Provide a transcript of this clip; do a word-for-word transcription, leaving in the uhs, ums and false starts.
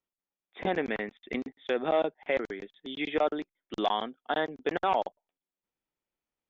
Tenements in suburban areas are usually bland and banal.